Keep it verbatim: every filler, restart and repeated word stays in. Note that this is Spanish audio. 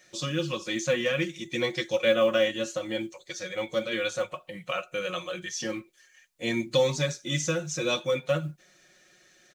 suyos, los de Isa y Ari, y tienen que correr ahora ellas también porque se dieron cuenta y ahora están en parte de la maldición. Entonces Isa se da cuenta